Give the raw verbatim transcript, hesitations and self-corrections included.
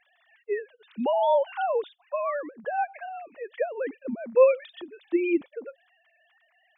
is small house farm dot com. It's got links to my books, to the seeds, to the